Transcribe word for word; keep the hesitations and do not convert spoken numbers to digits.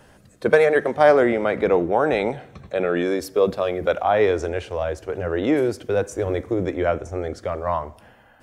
Depending on your compiler, you might get a warning and a release build telling you that I is initialized but never used, but that's the only clue that you have that something's gone wrong.